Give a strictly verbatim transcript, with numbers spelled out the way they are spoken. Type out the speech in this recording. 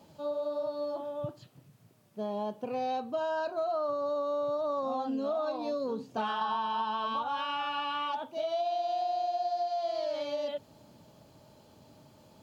Та треба роною вставати.